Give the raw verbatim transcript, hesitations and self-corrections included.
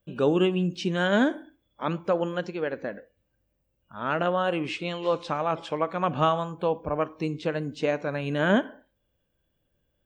గౌరవించినా అంత ఉన్నతికి వెడతాడు. ఆడవారి విషయంలో చాలా చులకన భావంతో ప్రవర్తించడం చేతనైనా